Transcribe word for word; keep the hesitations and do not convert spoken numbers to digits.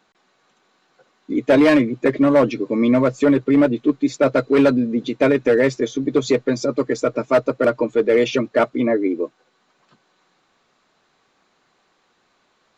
Gli italiani di tecnologico come innovazione prima di tutti è stata quella del digitale terrestre e subito si è pensato che è stata fatta per la Confederation Cup in arrivo.